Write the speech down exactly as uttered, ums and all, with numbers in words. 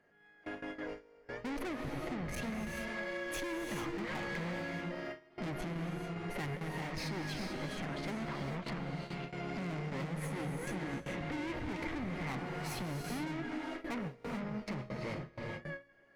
一个父亲倾倒的海波，已经散落在逝去的小山头上，一年四季都会看到许多放风筝的人。